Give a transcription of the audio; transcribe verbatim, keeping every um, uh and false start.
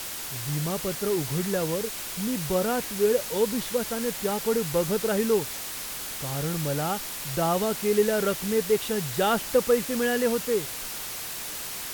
विमापत्र उघडल्यावर मी बराच वेळ अविश्वासाने त्याकडे बघत राहिलो, कारण मला दावा केलेल्या रकमेपेक्षा जास्त पैसे मिळाले होते.